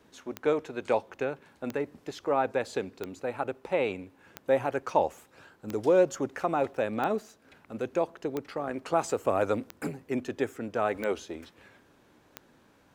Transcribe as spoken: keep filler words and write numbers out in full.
would go to the doctor and they'd describe their symptoms. They had a pain, they had a cough, and the words would come out their mouth and the doctor would try and classify them into different diagnoses.